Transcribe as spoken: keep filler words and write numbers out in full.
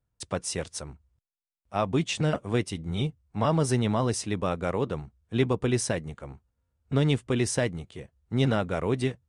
под сердцем. Обычно в эти дни мама занималась либо огородом, либо палисадником, но ни в палисаднике, ни на огороде